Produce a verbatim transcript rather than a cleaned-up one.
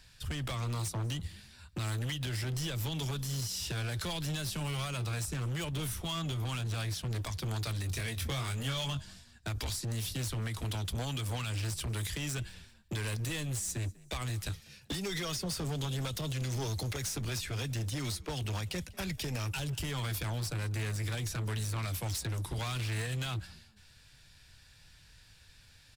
détruit par un incendie dans la nuit de jeudi à vendredi. La coordination rurale a dressé un mur de foin devant la direction départementale des territoires à Niort pour signifier son mécontentement devant la gestion de crise de la D N C par l'État. L'inauguration ce vendredi matin du nouveau complexe bressurais dédié au sport de raquette Alkena. Alké en référence à la déesse grecque symbolisant la force et le courage, et Ena